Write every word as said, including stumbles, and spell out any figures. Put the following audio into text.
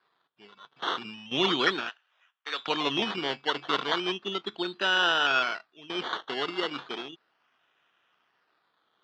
Muy buena. Pero por lo mismo, porque realmente no te cuenta una historia diferente.